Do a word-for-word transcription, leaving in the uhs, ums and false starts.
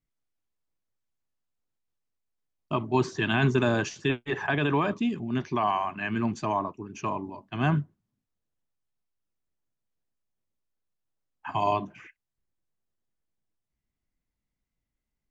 طب بص، انا هنزل اشتري حاجة دلوقتي ونطلع نعملهم سوا على طول ان شاء الله. تمام. حاضر.